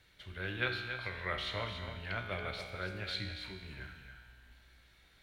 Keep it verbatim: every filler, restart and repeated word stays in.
Les orelles el ressò llunyà de l'estranya simfonia.